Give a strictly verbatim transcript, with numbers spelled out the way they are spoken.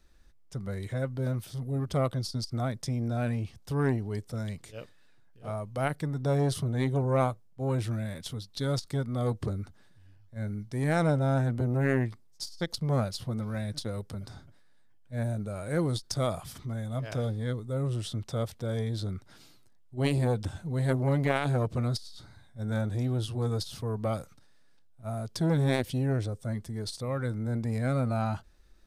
to me. Have been. We were talking since nineteen ninety-three, we think. Yep. yep. Uh, back in the days when Eagle Rock Boys Ranch was just getting open, and Deanna and I had been married six months when the ranch opened, and uh, it was tough, man. I'm yeah. telling you, it, those were some tough days, and we had we had one guy helping us, and then he was with us for about uh, two and a half years, I think, to get started, and then Deanna and I